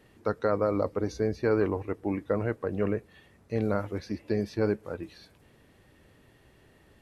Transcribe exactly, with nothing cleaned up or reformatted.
destacada la presencia de los republicanos españoles en la Resistencia de París.